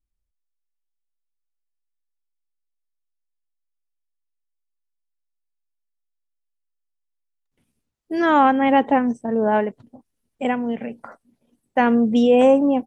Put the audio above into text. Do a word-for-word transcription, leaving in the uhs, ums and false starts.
No, no era tan saludable, pero era muy rico. También me